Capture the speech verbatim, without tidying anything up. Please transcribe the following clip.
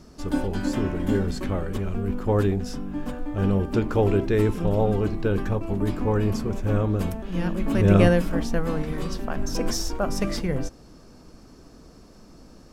So folks through the years, Carney, on recordings. I know Dakota Dave Hall, we did a couple recordings with him. And yeah, we played yeah. together for several years, five, six, about six years.